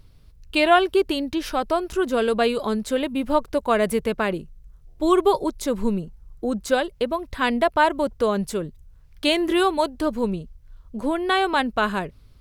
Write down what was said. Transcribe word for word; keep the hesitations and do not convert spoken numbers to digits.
কেরলকে তিনটি স্বতন্ত্র জলবায়ু অঞ্চলে বিভক্ত করা যেতে পারে, পূর্ব উচ্চভূমি, উজ্জ্বল এবং ঠান্ডা পার্বত্য অঞ্চল, কেন্দ্রীয় মধ্যভূমি, ঘূর্ণায়মান পাহাড়।